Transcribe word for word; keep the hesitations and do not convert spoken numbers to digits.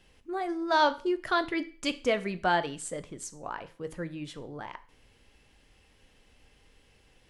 "My love, you contradict everybody," said his wife with her usual laugh.